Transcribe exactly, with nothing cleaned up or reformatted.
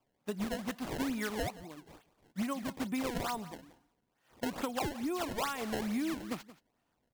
that you don't get to see your loved ones. You don't get to be around them. And so while you and Ryan will use the